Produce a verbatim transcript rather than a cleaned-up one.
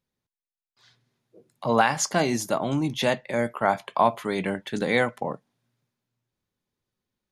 Alaska is the only jet aircraft operator to the airport.